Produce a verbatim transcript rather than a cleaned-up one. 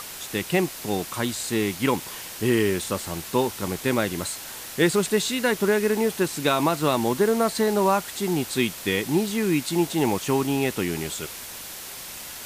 そして憲法改正議論、えー、須田さんと深めてまいります。えー、そしてしちじ台取り上げるニュースですが、まずはモデルナ製のワクチンについてにじゅういちにちにも承認へというニュース。